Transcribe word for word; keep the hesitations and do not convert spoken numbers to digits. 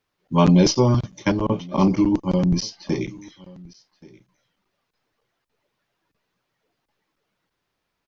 Vanessa cannot undo her mistake.